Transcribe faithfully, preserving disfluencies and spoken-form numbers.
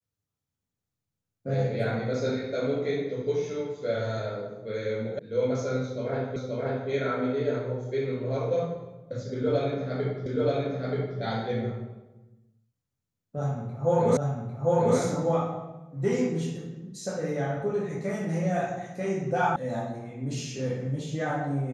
فاهم؟ يعني مثلا انت ممكن تخشوا في في مك... اللي هو مثلا صباح الخير، صباح الخير عامل ايه، هنروح فين النهارده، بس باللغه اللي انت حابب باللغه اللي انت حابب تتعلمها. فاهمك. هو بص تمام. هو بص تمام. هو دي مش س- يعني كل الحكايه ان هي حكايه دعم، يعني مش مش يعني